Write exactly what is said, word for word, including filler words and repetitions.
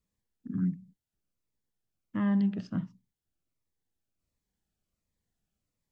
Hı. Aa, ne güzel.